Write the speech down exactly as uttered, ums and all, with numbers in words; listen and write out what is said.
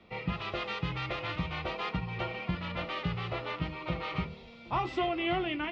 Also in the early nineties,